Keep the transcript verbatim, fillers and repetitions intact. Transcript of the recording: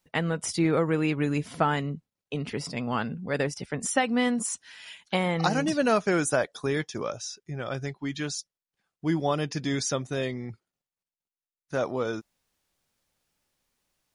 and let's do a really, really fun, interesting one where there's different segments. And I don't even know if it was that clear to us. You know, I think we just, we wanted to do something that was